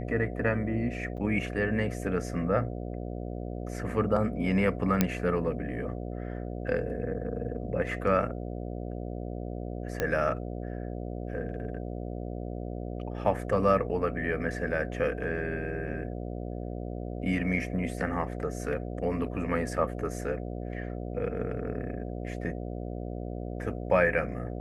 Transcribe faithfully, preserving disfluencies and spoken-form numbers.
gerektiren bir iş. Bu işlerin ekstrasında sıfırdan yeni yapılan işler olabiliyor. Ee, başka mesela e, haftalar olabiliyor. Mesela e, yirmi üç Nisan haftası, on dokuz Mayıs haftası, e, işte tıp bayramı,